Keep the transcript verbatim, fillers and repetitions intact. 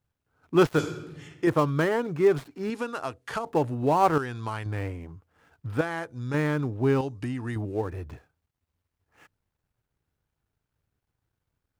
Listen, if a man gives even a cup of water in my name, that man will be rewarded.